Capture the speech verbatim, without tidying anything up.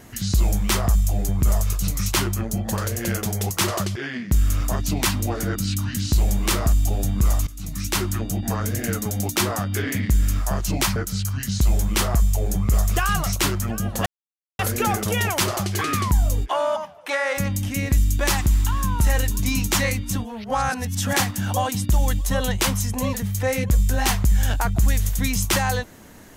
It's on lock, on lock. Two-stepping with my hand on my Glock. Ayy, I told you I had the streets on lock, on lock. Two-stepping with my hand on my Glock. Ayy, I told you I had the streets on lock, on lock. Two-stepping with my Let's go get him! Okay, the kid is back. Tell the D J to rewind the track. All your storytelling inches need to fade to black. I quit freestyling.